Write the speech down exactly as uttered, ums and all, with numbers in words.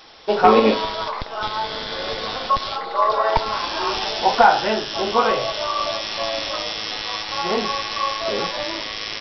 Camino. Oscar, ven, ven, corre. Ven. ¿Sí?